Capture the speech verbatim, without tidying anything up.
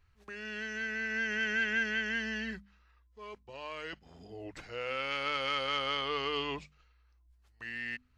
me, the Bible tells me.